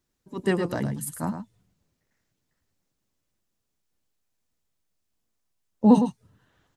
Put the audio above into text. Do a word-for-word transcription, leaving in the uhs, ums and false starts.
残ってることありますか？お、